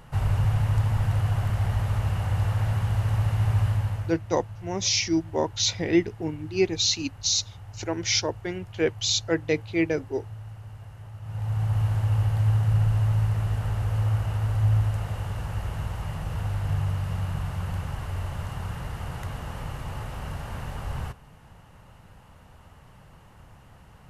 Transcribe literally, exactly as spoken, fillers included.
The topmost shoebox held only receipts from shopping trips a decade ago.